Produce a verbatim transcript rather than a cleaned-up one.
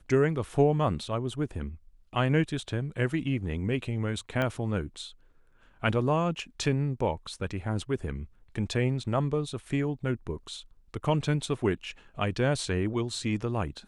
During the four months I was with him, I noticed him every evening making most careful notes, and a large tin box that he has with him contains numbers of field notebooks, the contents of which I dare say will see the light.